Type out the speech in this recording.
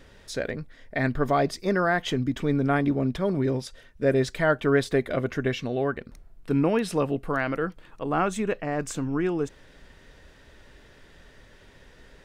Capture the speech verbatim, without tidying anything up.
setting and provides interaction between the ninety-one tone wheels that is characteristic of a traditional organ. The noise level parameter allows you to add some realistic